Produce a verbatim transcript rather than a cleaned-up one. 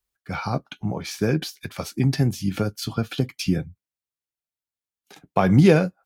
gehabt, um euch selbst etwas intensiver zu reflektieren. Bei mir